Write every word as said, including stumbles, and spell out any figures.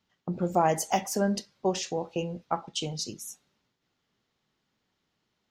and provides excellent bushwalking opportunities.